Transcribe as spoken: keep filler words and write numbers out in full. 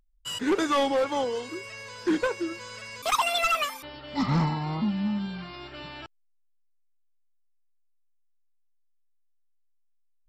It's all my fault.